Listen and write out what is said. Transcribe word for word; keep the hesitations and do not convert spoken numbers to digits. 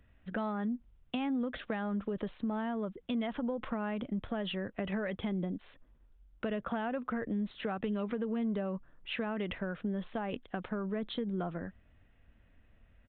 is gone, Anne looked round with a smile of ineffable pride and pleasure at her attendants, but a cloud of curtains dropping over the window shrouded her from the sight of her wretched lover.